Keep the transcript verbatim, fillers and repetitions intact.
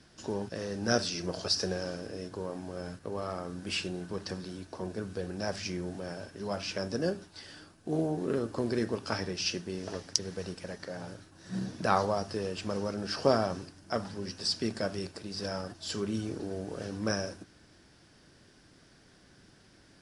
کو نافجی مخستنا قوم و بشینی بو تبلی کنگر بین نافجی و ما جوار شاندنا و کنگری يقول القاهرة الشبي وكتب بدي كركا دعوات جمال ورن شخوا أبوج دسبيكا بكريزا سوري وما